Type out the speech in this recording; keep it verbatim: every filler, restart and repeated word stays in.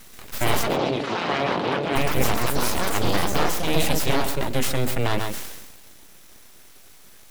Edition for night.